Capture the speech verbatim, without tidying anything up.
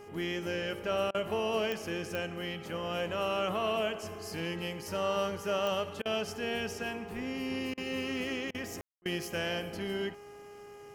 We lift our voices and we join our hearts, singing songs of justice and peace. We stand together